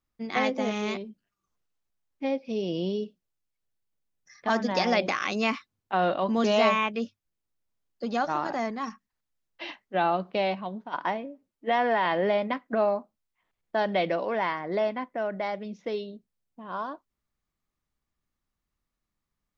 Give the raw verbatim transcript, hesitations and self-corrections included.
Ai Thế ta? thì thế thì Thôi câu tôi trả lời này đại nha. ờ ok Mozart đi. Tôi nhớ có cái rồi tên đó à. rồi ok, không phải, đó là Leonardo, tên đầy đủ là Leonardo da Vinci đó.